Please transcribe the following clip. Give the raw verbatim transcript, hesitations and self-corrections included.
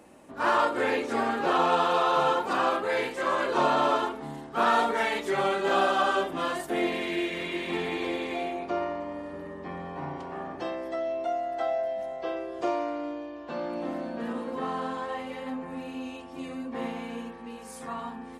How great your love, how great your love, how great your love must be. Though I am weak, you make me strong.